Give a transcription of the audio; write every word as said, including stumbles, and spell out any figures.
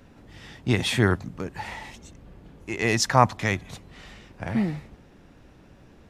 Yeah, sure, but it's complicated. All right? Hmm.